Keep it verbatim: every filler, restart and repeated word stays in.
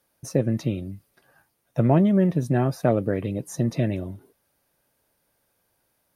seventeen. The monument is now celebrating its centennial.